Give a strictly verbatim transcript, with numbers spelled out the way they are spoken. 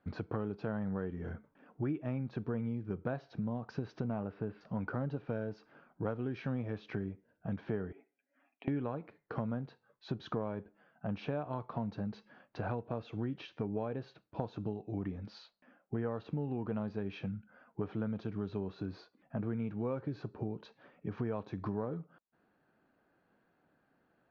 To Proletarian Radio. We aim to bring you the best Marxist analysis on current affairs, revolutionary history, and theory. Do like, comment, subscribe, and share our content to help us reach the widest possible audience. We are a small organization with limited resources, and we need workers' support if we are to grow